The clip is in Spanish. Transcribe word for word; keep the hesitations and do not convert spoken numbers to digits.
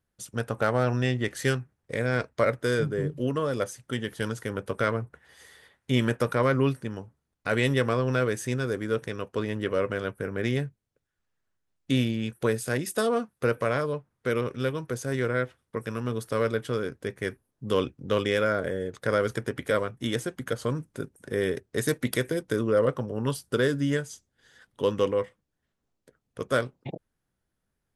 me tocaba una inyección. Era parte de Ujú. uno de las cinco inyecciones que me tocaban. Y me tocaba el último. Habían llamado a una vecina debido a que no podían llevarme a la enfermería. Y pues ahí estaba, preparado. Pero luego empecé a llorar porque no me gustaba el hecho de, de que dol- doliera eh, cada vez que te picaban. Y ese picazón, te- eh, ese piquete te duraba como unos tres días con dolor. Total.